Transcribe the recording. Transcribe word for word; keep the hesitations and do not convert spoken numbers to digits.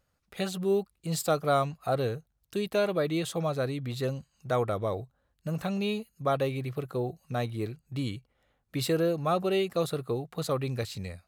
Facebook, Instagram आरो Twitter बायदि समाजारि बिजों दावदाबाव नोंथांनि बादायगिरिफोरखौ नायगिर दि बिसोरो माबोरै गावसोरखौ फोसावदिंगासिनो।